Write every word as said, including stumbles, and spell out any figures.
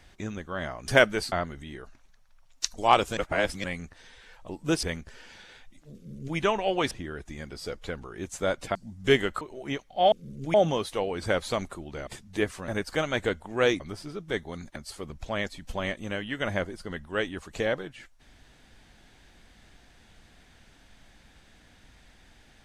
in the ground. Have this time of year. A lot of things passing. Listening. We don't always hear at the end of September. It's that time, big. A, we, all, we almost always have some cool down, different, and it's going to make a great. This is a big one. And it's for the plants you plant. You know, you're going to have. It's going to be a great year for cabbage.